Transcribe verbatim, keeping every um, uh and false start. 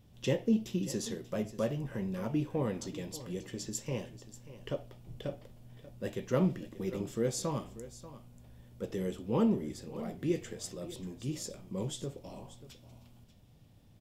gently teases her by butting her knobby horns against Beatrice's hand, tup, tup, like a drumbeat waiting for a song. But there is one reason why Beatrice loves Mugisa most of all.